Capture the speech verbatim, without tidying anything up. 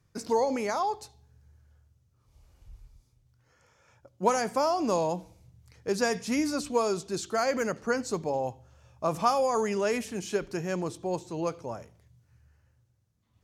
Just throw me out? What I found, though, is that Jesus was describing a principle of how our relationship to him was supposed to look like.